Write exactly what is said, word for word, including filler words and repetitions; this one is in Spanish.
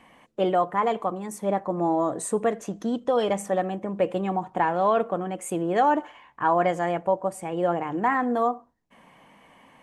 El local al comienzo era como súper chiquito, era solamente un pequeño mostrador con un exhibidor, ahora ya de a poco se ha ido agrandando.